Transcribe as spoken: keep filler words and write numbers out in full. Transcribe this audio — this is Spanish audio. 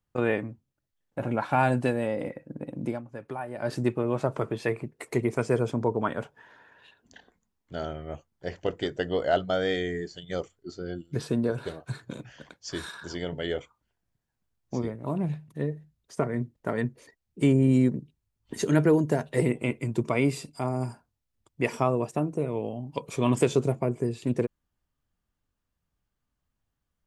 de, de relajarte, de, de, digamos, de playa, ese tipo de cosas, pues pensé que, que quizás eso es un poco mayor. No, no, no. Es porque tengo alma de señor. Ese es el, De el señor. tema. Sí, de señor mayor. Muy Sí. bien, bueno, eh, está bien, está bien. Y sí, una pregunta, eh, ¿en, en tu país has viajado bastante o, o si conoces otras partes interesantes?